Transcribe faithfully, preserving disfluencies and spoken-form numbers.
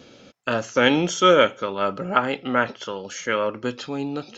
A thin circle of bright metal showed between the two.